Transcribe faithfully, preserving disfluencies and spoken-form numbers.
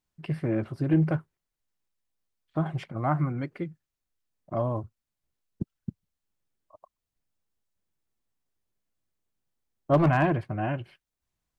كيف فطير انت؟ صح، مش كان مع احمد مكي؟ اه. اه، ما انا عارف ما انا عارف.